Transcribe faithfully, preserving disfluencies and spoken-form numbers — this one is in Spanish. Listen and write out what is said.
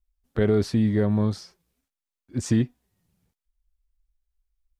Pero sí, digamos, sí,